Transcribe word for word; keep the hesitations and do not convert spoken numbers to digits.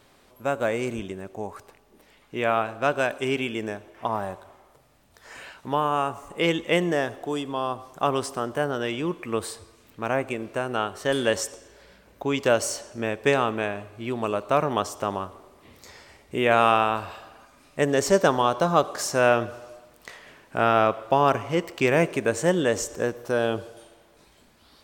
väga eriline koht ja väga eriline aeg. Ma enne, kui ma alustan tänane jutlus, ma räägin täna sellest, kuidas me peame Jumalat armastama. Ja enne seda ma tahaks paar hetki rääkida sellest, et